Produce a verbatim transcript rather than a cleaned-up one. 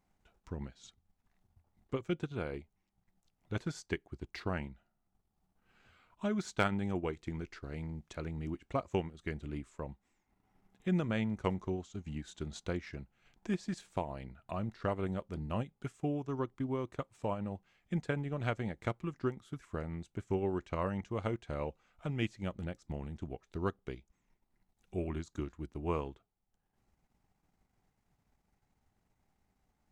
promise. But for today, let us stick with the train. I was standing awaiting the train telling me which platform it was going to leave from. In the main concourse of Euston Station. This is fine. I'm travelling up the night before the Rugby World Cup final, intending on having a couple of drinks with friends before retiring to a hotel and meeting up the next morning to watch the rugby. All is good with the world.